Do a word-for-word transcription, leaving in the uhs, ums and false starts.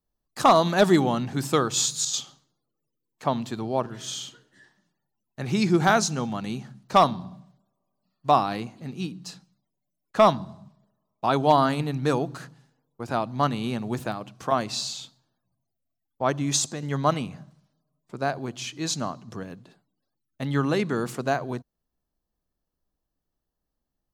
Come, everyone who thirsts, come to the waters. And he who has no money, come, buy and eat. Come, buy wine and milk without money and without price. Why do you spend your money for that which is not bread, and your labor for that which